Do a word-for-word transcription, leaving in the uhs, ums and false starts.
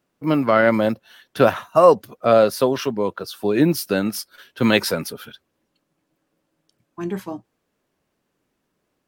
environment to help uh, social workers, for instance, to make sense of it. Wonderful.